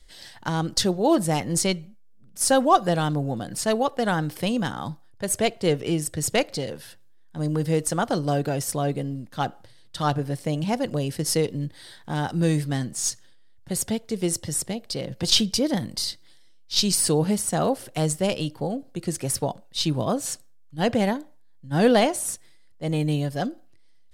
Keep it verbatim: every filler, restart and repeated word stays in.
um, towards that and said, so what that I'm a woman? So what that I'm female? Perspective is perspective. I mean, we've heard some other logo slogan type type of a thing, haven't we, for certain uh, movements. Perspective is perspective. But she didn't. She saw herself as their equal because guess what? She was no better, no less than any of them.